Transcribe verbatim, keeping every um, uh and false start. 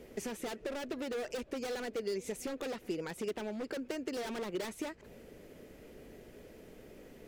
Eso hace harto rato, pero esto ya es la materialización con las firmas, así que estamos muy contentos y le damos las gracias